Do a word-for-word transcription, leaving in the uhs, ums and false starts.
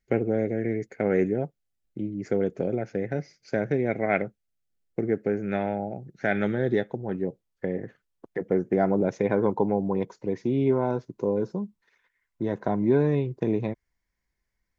perder el cabello y sobre todo las cejas, o sea, sería raro, porque pues no, o sea, no me vería como yo, que, que pues digamos las cejas son como muy expresivas y todo eso, y a cambio de inteligencia,